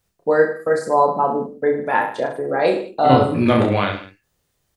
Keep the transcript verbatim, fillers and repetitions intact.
work, first of all, probably bring back Jeffrey Wright. Um, oh, number one.